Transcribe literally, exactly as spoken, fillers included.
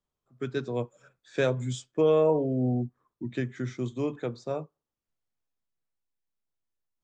Peut-être faire du sport ou, ou quelque chose d'autre comme ça.